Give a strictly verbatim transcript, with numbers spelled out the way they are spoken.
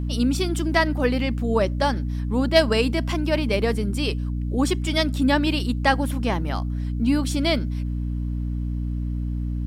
임신 중단 권리를 보호했던 로데 웨이드 판결이 내려진 지 오십 주년 기념일이 있다고 소개하며 뉴욕시는